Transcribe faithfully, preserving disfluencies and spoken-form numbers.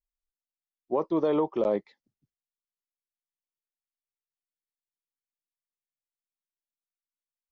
What do they look like?